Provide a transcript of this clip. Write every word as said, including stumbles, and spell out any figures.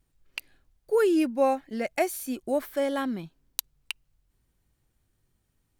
Ku yibɔ le esi wofe la me.